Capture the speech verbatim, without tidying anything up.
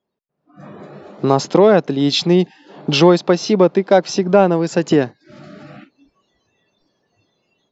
Настрой отличный. Джой, спасибо, ты как всегда на высоте.